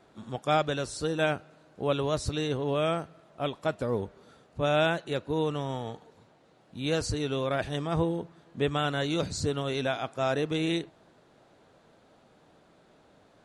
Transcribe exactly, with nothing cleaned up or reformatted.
مقابل الصلة والوصل هو القطع، فيكون يصل رحمه بمعنى يحسن إلى أقاربه